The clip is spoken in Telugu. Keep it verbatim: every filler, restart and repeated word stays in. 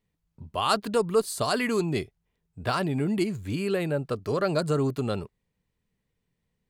బాత్టబ్లో సాలిడు ఉంది, దాని నుండి వీలైనంత దూరంగా జరుగుతున్నాను.